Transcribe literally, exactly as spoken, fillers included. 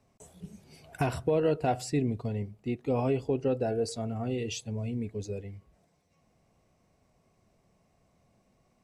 اخبار را تفسیر می‌کنیم، دیدگاه‌های خود را در رسانه‌های اجتماعی می‌گذاریم.